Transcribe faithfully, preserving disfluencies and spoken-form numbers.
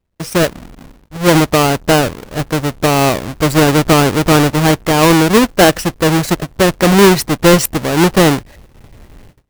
se huomataan, että, että tota, tosiaan jotain, jotain niin häikkää on. Riittääkö sitten esimerkiksi joku pelkkä muistitesti vai miten,